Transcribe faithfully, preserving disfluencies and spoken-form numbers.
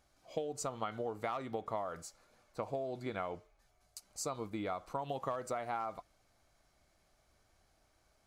hold some of my more valuable cards, to hold, you know, some of the uh, promo cards I have.